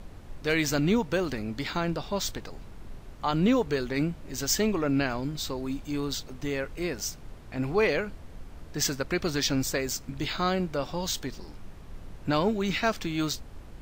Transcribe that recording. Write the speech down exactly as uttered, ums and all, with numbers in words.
There is a new building behind the hospital. A new building is a singular noun, so we use there is. And where? This is the preposition says behind the hospital. Now we have to use